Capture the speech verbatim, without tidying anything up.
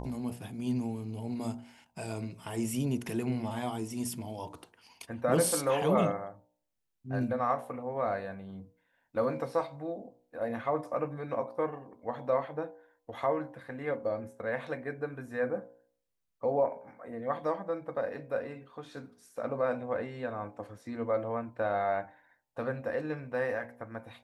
ان هم فاهمين وان هم آم، عايزين يتكلموا معاه وعايزين يسمعوه اكتر. انت عارف بص اللي هو، حاول. اللي انا مم. عارفه اللي هو يعني لو انت صاحبه يعني حاول تقرب منه اكتر واحده واحده، وحاول تخليه يبقى مستريح لك جدا بزياده. هو يعني واحده واحده انت بقى ابدا ايه، خش تساله بقى اللي هو ايه يعني عن تفاصيله بقى اللي هو انت، طب انت ايه اللي مضايقك، طب ما تحكي